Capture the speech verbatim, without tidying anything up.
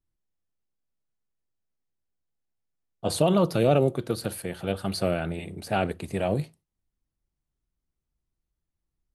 أسوان لو طيارة ممكن توصل في خلال خمسة يعني ساعة بالكتير أوي.